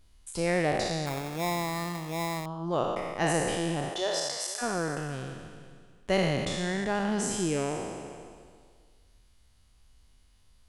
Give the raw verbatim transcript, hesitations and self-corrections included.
stared at me a long, long look, as if he had just discovered me. Then he turned on his heel